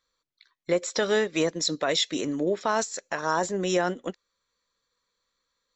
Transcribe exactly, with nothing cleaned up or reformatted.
Letztere werden zum Beispiel in Mofas, Rasenmähern und